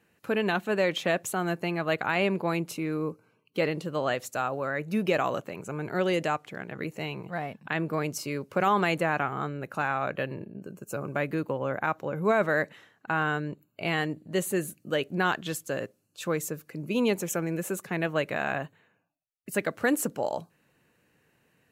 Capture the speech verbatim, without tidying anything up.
put enough of their chips on the thing of like, I am going to get into the lifestyle where I do get all the things. I'm an early adopter on everything. Right. I'm going to put all my data on the cloud and that's owned by Google or Apple or whoever. Um, and this is like not just a choice of convenience or something. This is kind of like a, it's like a principle.